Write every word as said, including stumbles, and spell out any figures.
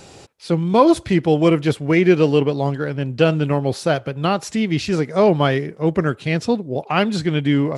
So most people would have just waited a little bit longer and then done the normal set, but not Stevie. She's like, oh, my opener canceled. Well, I'm just going to do a